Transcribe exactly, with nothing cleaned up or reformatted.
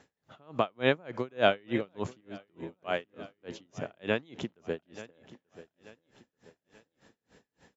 Huh, but whenever I go there, I already got no feels to buy the veggies, yeah. And I need to keep the veggies there.